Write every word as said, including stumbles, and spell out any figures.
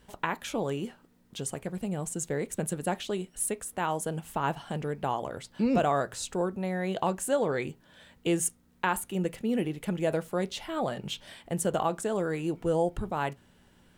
actually, just like everything else, is very expensive. It's actually six thousand five hundred dollars. Mm. But our extraordinary auxiliary is asking the community to come together for a challenge. And so the auxiliary will provide